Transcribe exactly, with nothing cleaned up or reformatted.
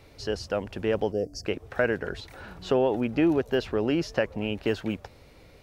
system to be able to escape predators. So what we do with this release technique is we